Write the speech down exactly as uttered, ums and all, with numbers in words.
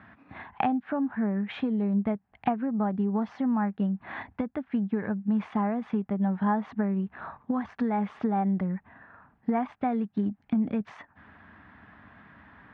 And from her, she learned that everybody was remarking that the figure of Miss Sarah Satan of Halsbury was less slender, less delicate in its